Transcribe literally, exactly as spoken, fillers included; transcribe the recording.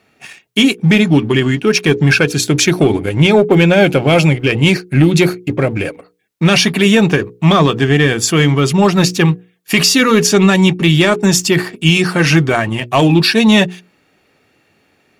И берегут болевые точки от вмешательства психолога, не упоминают о важных для них людях и проблемах. Наши клиенты мало доверяют своим возможностям, фиксируются на неприятностях и их ожидании, а улучшение